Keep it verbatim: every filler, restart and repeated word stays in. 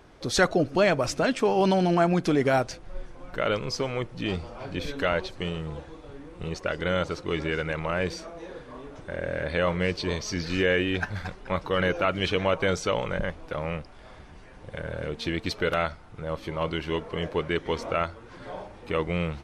Você acompanha bastante ou não, não é muito ligado? Cara, eu não sou muito de, de ficar tipo, em, em Instagram, essas coiseiras, né? Mas é, realmente esses dias aí uma cornetada me chamou a atenção, né? Então é, eu tive que esperar, né, o final do jogo para eu poder postar que algum